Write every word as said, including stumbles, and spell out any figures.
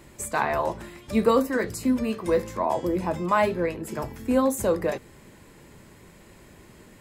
style, you go through a two-week withdrawal where you have migraines, you don't feel so good.